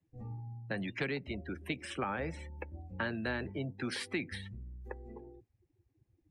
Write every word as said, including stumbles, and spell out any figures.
Then you cut it into thick slices and then into sticks.